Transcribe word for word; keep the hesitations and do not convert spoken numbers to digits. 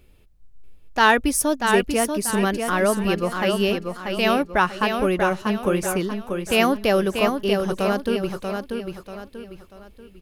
তাৰ পিছত যেতিয়া কিছুমান আৰৱ ব্যৱসায়ীয়ে তেওঁৰ প্ৰাসাদ পৰিদৰ্শন কৰিছিল, তেওঁ তেওঁলোকক এই ঘটনাটোৰ বিষয়ে